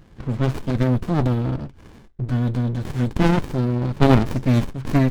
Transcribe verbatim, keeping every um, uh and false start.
pour respirer autour de, de, de, de tous les tentes. Euh, enfin voilà, c'était, c'était